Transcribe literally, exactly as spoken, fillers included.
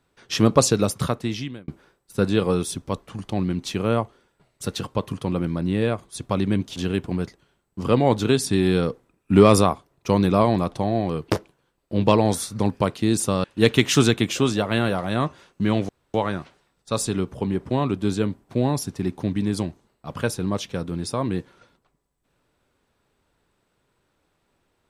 Je sais même pas s'il y a de la stratégie même. C'est-à-dire, euh, c'est pas tout le temps le même tireur, ça tire pas tout le temps de la même manière, c'est pas les mêmes qui tirent pour mettre. Vraiment, on dirait c'est euh, le hasard. Tu vois, on est là, on attend, euh, on balance dans le paquet, ça. Il y a quelque chose, il y a quelque chose, il y a rien, il y a rien, mais on voit rien. Ça, c'est le premier point. Le deuxième point, c'était les combinaisons. Après, c'est le match qui a donné ça, mais